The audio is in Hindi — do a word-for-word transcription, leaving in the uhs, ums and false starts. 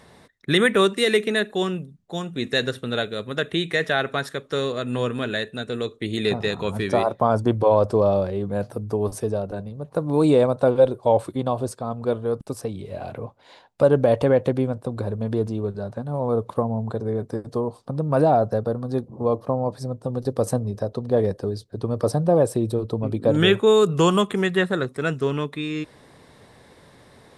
लिमिट होती है, लेकिन यार कौन कौन पीता है दस पंद्रह कप? मतलब ठीक है, चार पांच कप तो नॉर्मल है, इतना तो लोग पी ही लेते हैं हाँ, कॉफी भी। चार पांच भी बहुत हुआ भाई, मैं तो दो से ज्यादा नहीं, मतलब वही है, मतलब अगर ऑफ इन ऑफिस काम कर रहे हो तो सही है यार वो। पर बैठे बैठे भी मतलब घर में भी अजीब हो जाता है ना वर्क फ्रॉम होम करते करते, तो मतलब मजा आता है, पर मुझे वर्क फ्रॉम ऑफिस मतलब मुझे पसंद नहीं था। तुम क्या कहते हो इस पे, तुम्हें पसंद था वैसे ही जो तुम अभी कर रहे मेरे हो? को दोनों की, मुझे ऐसा लगता है ना, दोनों की